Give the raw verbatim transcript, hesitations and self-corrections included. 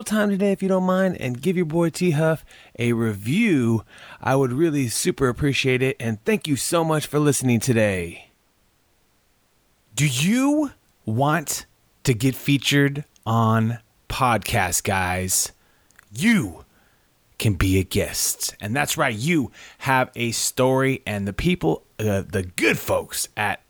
time today, if you don't mind, and give your boy T Huff a review. I would really super appreciate it, and thank you so much for listening today. Do you want to get featured on podcasts, guys? You can be a guest, and that's right, you have a story, and the people, uh, the good folks at